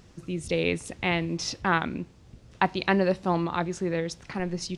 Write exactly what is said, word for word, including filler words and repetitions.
these days. And um, at the end of the film, obviously there's kind of this